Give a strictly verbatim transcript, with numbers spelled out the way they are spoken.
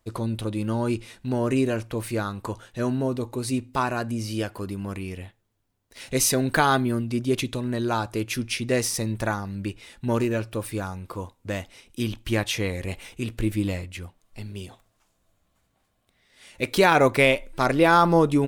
e contro di noi, morire al tuo fianco è un modo così paradisiaco di morire. E se un camion di dieci tonnellate ci uccidesse entrambi, morire al tuo fianco, beh, il piacere, il privilegio è mio. È chiaro che parliamo di un